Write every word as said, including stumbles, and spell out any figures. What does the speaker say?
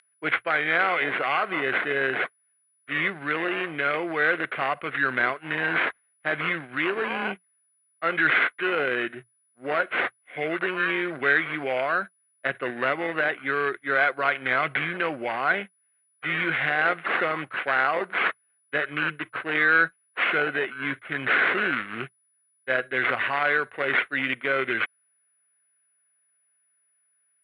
which by now is obvious, is do you really know where the top of your mountain is? Have you really understood what's holding you where you are at the level that you're you're at right now? Do you know why? Do you have some clouds that need to clear so that you can see that there's a higher place for you to go? There's